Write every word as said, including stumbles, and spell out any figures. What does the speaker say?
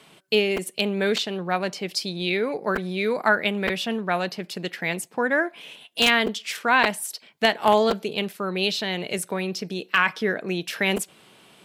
is in motion relative to you, or you are in motion relative to the transporter, and trust that all of the information is going to be accurately transported